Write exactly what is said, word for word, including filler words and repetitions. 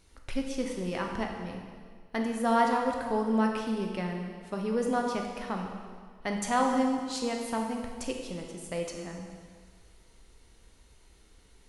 piteously up at me, and desired I would call the Marquis again, for he was not yet come, and tell him she had something particular to say to him.